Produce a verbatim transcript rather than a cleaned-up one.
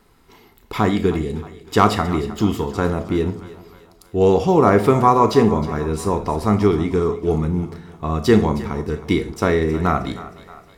派一个连加强连驻守在那边。我后来分发到建管排的时候，岛上就有一个我们呃建管排的点在那里。